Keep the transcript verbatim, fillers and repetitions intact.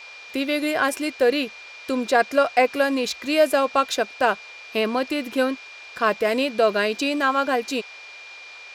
ती वेगळी आसली तरी तुमच्यांतलो एकलो निश्क्रीय जावपाक शकता हें मतींत घेवन खात्यांनी दोगांयचीय नांवां घालचीं.